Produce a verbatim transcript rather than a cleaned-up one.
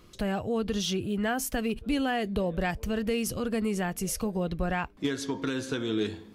Stoja održi i nastavi bila je dobra, tvrde iz organizacijskog odbora. Jer smo predstavili